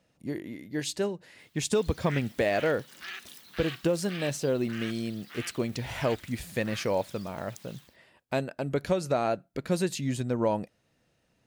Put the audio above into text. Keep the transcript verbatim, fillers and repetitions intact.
you're you're still you're still becoming better, but it doesn't necessarily mean it's going to help you finish off the marathon. And and because that because it's using the wrong